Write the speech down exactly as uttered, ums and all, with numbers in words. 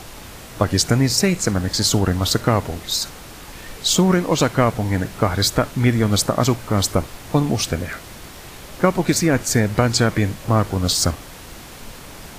Pakistanin seitsemänneksi suurimmassa kaupungissa. Suurin osa kaupungin kahdesta miljoonasta asukkaasta on muslimeja. Kaupunki sijaitsee Punjabin maakunnassa